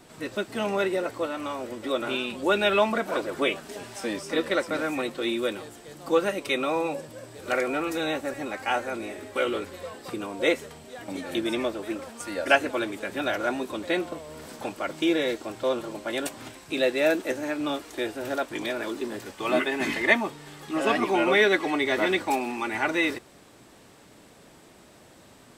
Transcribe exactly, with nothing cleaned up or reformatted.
Después que uno muere ya las cosas no funcionan. Y bueno el hombre, pero se fue. Sí, sí, Creo que las sí. cosas es bonito. Y bueno, cosas de que no, la reunión no debe hacerse en la casa ni en el pueblo, sino donde es. Y, y vinimos a su finca. Sí, Gracias por la invitación, la verdad muy contento. Compartir eh, con todos nuestros compañeros. Y la idea es hacer, no, es hacer la primera, la última, que todas las veces nos integremos. Nosotros como medios de comunicación y como manejar de...